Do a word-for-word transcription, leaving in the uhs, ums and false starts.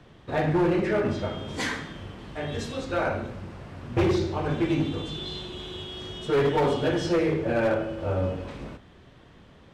and do an insurance company. And this was done based on a bidding process. So it was, let us say, uh, uh,